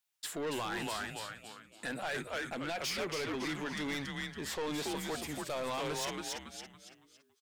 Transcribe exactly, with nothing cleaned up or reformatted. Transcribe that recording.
four lines, and I, I, I'm not sure, but I believe we're doing His Holiness the fourteenth Dalai Lama